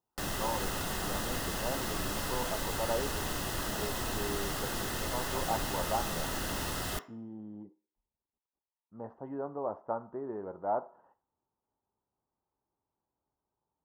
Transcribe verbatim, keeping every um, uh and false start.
No, definitivamente, ¿sabes? Lo que yo puedo acotar a eso es que pertenece mucho a Ashwagandha y me está ayudando bastante, de verdad.